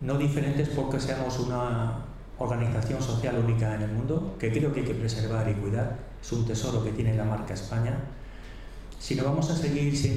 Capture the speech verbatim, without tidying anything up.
no diferentes porque seamos una organización social única en el mundo, que creo que hay que preservar y cuidar, es un tesoro que tiene la marca España, sino vamos a seguir siendo